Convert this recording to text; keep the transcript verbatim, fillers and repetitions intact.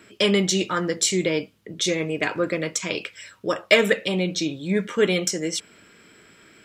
energy on the two-day journey that we're going to take. Whatever energy you put into this